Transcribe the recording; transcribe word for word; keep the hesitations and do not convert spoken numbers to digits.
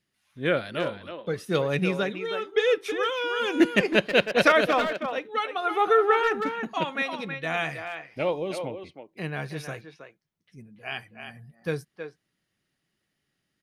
Yeah, I know. Yeah, I know. But still, but and still, he's like, and he's run, like, bitch, run! Sorry, felt like, run, like, motherfucker, run! run. Oh man, oh, you're gonna man, die. die. No, it was no, Smokey. It was Smokey. And I was just and like, just like, you're gonna die, man. Does does